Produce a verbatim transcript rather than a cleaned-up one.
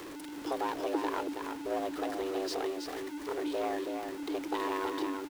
pull that leaf out really quickly and easily. Under here, take that out.